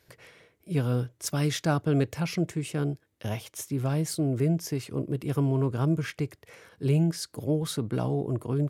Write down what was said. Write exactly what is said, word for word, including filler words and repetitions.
ihre zwei Stapel mit Taschentüchern, rechts die weißen, winzig und mit ihrem Monogramm bestickt, links große Blau- und Grün